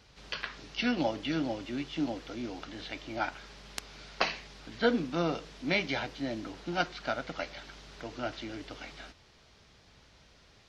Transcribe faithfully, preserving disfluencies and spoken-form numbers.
じゅうご、じゅうご、じゅういちごうという遅れ先が全部めいじはちねんろくがつからと書いてある。ろくがつよりと書いてある。